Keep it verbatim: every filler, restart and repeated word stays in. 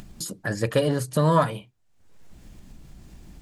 الذكاء الاصطناعي.